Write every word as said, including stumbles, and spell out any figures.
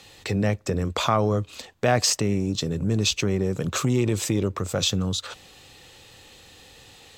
connect and empower backstage and administrative and creative theater professionals